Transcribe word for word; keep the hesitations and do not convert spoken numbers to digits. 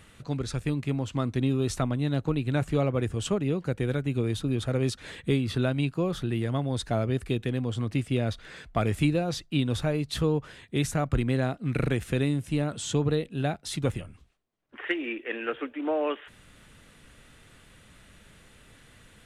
Conversación que hemos mantenido esta mañana con Ignacio Álvarez Osorio, catedrático de Estudios Árabes e Islámicos. Le llamamos cada vez que tenemos noticias parecidas y nos ha hecho esta primera referencia sobre la situación. Sí, en los últimos